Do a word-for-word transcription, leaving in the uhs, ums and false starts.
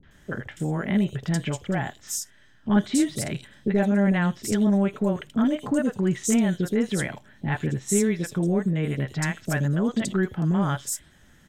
for any potential threats. On Tuesday, the governor announced Illinois, quote, unequivocally stands with Israel after the series of coordinated attacks by the militant group Hamas